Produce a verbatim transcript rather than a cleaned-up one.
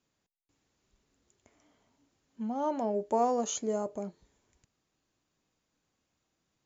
мама упала шляпа